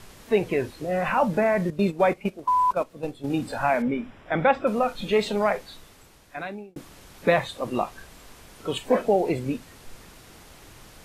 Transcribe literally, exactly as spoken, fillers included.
think is, man, how bad did these white people f up for them to need to hire me? And best of luck to Jason Wright. And I mean best of luck. Because football is the